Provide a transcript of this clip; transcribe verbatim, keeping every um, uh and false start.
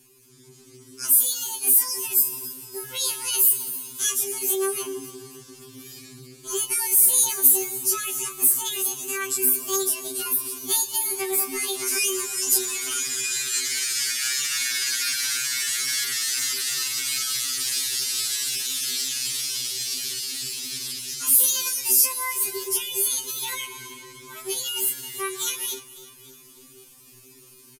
I see it in the soldiers who re-enlist after losing a limb. And in those SEALs who charged up the stairs into darkness and danger because they knew there was a body behind them watching their back. I see it on the shores of New Jersey and New York, where leaders from every